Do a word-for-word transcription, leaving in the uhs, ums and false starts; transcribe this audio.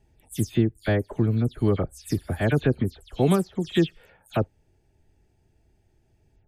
ist sie bei Coelum Natura. Sie ist verheiratet mit Thomas Hucklisch, hat